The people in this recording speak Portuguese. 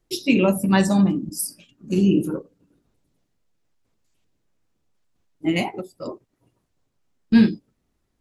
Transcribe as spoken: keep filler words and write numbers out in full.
estilo, assim, mais ou menos, de livro. É, gostou? Hum.